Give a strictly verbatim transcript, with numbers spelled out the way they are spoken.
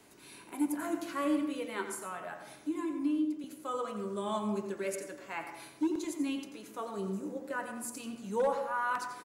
And it's okay to be an outsider. You don't need to be following along with the rest of the pack. You just need to be following your gut instinct, your heart,